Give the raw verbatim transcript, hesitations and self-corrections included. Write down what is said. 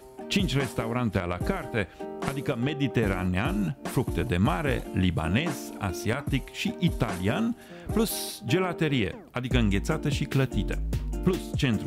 cinci restaurante à la carte, adică mediteranean, fructe de mare, libanez, asiatic și italian, plus gelaterie, adică înghețată și clătită, plus centru